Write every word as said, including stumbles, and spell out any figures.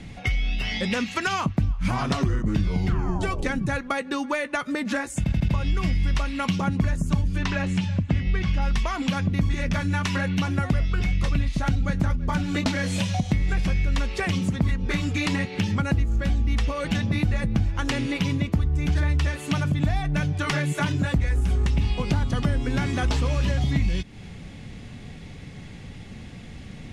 And them for now, honorable, yo. You can tell by the way that me dress. But no fi burn up and bless, so fi bless. Lyrical bomb got the big and a bread. Man a rebel coalition wet up on me dress. No shackle, no chains with the bingy neck. Man a defend the poor to the dead. And then the iniquity try test. Man a feel like that to rest and I guess. Oh, that a rebel and that's all they feel it.